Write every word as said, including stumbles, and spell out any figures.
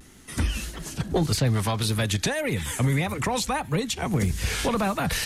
All the same if I was a vegetarian. I mean, we haven't crossed that bridge, have we? What about that?